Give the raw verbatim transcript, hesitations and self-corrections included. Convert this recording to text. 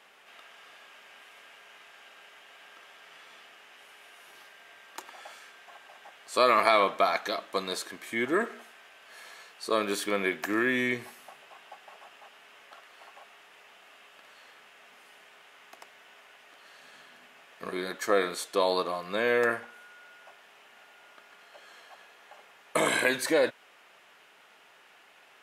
So I don't have a backup on this computer, so I'm just going to agree. And we're going to try to install it on there. It's got